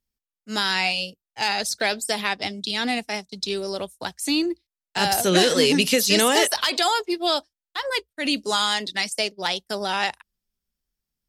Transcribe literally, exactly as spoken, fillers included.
my uh, scrubs that have M D on it if I have to do a little flexing. Absolutely. Uh, because you know what? I don't want people, I'm like pretty blonde and I say like a lot.